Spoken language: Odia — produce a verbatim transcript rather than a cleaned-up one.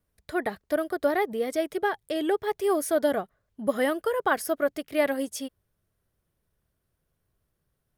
ପାଥ ଡାକ୍ତରଙ୍କ ଦ୍ୱାରା ଦିଆଯାଇଥିବା ଏଲୋପାଥି ଔଷଧର ଭୟଙ୍କର ପାର୍ଶ୍ୱ ପ୍ରତିକ୍ରିୟା ରହିଛି।